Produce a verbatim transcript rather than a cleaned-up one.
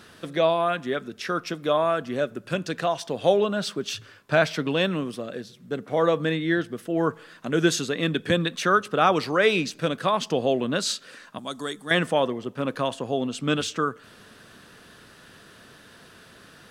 of God, you have the Church of God, you have the Pentecostal holiness, which Pastor Glenn was uh, has been a part of many years before. I know this is an independent church, but I was raised Pentecostal holiness. Uh, my great-grandfather was a Pentecostal holiness minister.